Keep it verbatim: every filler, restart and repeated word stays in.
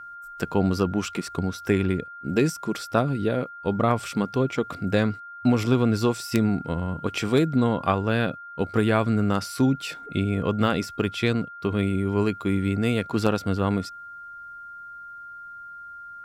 в такому забушківському стилі дискурс, та, я обрав шматочок, де, можливо, не зовсім очевидно, але оприявнена суть і одна із причин тої великої війни, яку зараз ми з вами